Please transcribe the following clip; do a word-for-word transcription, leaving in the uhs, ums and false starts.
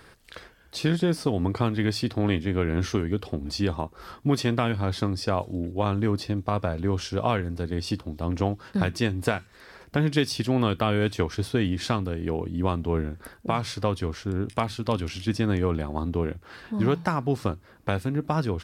其实这次我们看这个系统里这个人数有一个统计哈，目前大约还剩下五万六千八百六十二人在这个系统当中还健在、嗯、但是这其中呢大约九十岁以上的有一万多人，八十到九十八十到九十之间的也有两万多人，也就是说大部分百分之八九十